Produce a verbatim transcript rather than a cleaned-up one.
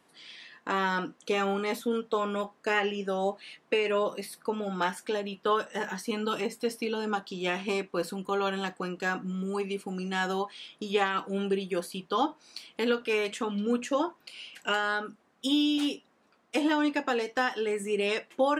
Um, que aún es un tono cálido, pero es como más clarito, haciendo este estilo de maquillaje, pues un color en la cuenca muy difuminado y ya un brillosito. Es lo que he hecho mucho. Um, y es la única paleta, les diré, porque